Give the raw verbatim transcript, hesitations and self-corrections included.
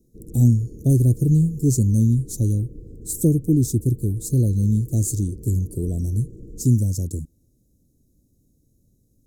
आं बायग्राफोरनि गोजोननायनि सायाव स्ट'र पलिसिफोरखौ सोलायनायनि गाज्रि गोहोमखौ लानानै जिंगा जादों।